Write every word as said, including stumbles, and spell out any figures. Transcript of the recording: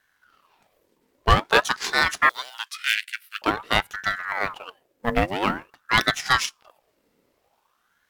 But that's a chance we're willing to take if we don't have to do it all. Whatever, right? Let's just